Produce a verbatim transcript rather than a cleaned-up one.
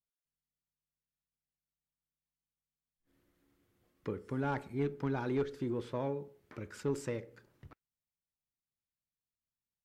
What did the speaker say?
Pois, põe lá, põe lá ali este figosol para que se ele seque.